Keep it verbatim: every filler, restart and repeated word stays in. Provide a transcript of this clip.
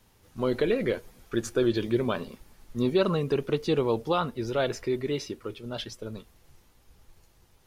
Мой коллега, представитель Германии, неверно интерпретировал план израильской агрессии против нашей страны.